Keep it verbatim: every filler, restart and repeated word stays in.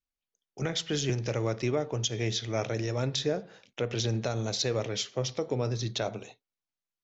Una expressió interrogativa aconsegueix la rellevància representant la seva resposta com a desitjable.